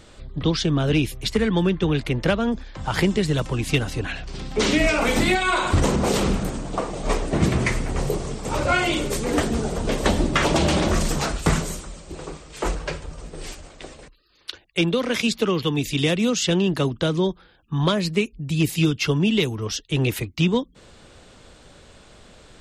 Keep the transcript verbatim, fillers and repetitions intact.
Dos en Madrid. Este era el momento en el que entraban agentes de la Policía Nacional. ¡Policía, policía! En dos registros domiciliarios se han incautado más de dieciocho mil euros en efectivo